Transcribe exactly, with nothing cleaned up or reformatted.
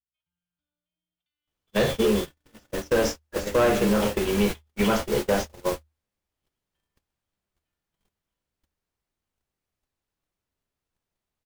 Matching expenses, that's why you know the limit, you must be adjustable.